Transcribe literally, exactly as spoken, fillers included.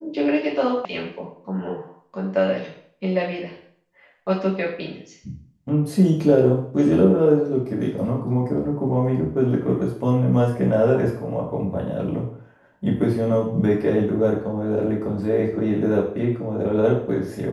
Yo creo que todo tiempo, como con todo en la vida. ¿O tú qué opinas? Mm, Sí, claro, pues yo la verdad es lo que digo, ¿no? Como que uno como amigo pues le corresponde más que nada es como acompañarlo. Y pues si uno ve que hay lugar como de darle consejo y él le da pie como de hablar, pues sí,